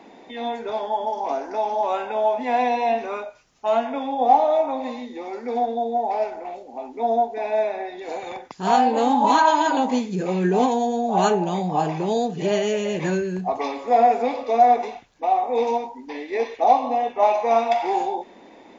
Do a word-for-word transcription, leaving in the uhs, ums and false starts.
Violon, allons, allons, vienne, allons, allons, violon, allons, allons, veille. Allons, allons, violon, allons, allons, vienne. A besoin de ta vie, Maro, tu n'ayez pas mes bagages.